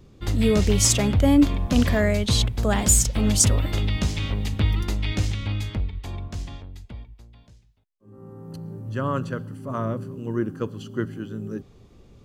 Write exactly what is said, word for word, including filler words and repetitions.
You will be strengthened, encouraged, blessed, and restored. John chapter five, I'm going to read a couple of scriptures and let